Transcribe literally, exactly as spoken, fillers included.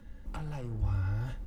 อะไรวะ